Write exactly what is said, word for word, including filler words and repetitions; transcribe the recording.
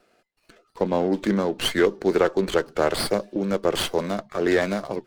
Com a última opció podrà contractar-se una persona aliena al